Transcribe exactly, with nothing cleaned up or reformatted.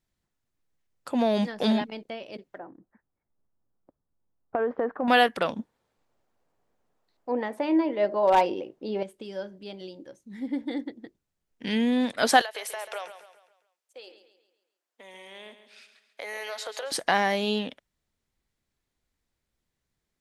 Como un, No, un... solamente el prom. Para ustedes, ¿cómo era el prom? Una cena y luego baile y vestidos bien lindos. Mm, o sea, la fiesta de prom. Sí. Mm, en nosotros hay